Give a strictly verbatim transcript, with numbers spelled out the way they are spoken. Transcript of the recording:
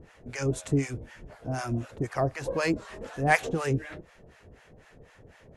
goes to um, to carcass weight. It actually